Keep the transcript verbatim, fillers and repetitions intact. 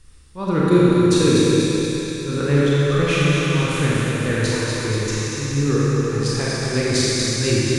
Rather a good one too, but there was an impression from my friend that there is activity in Europe and has had legacy to me.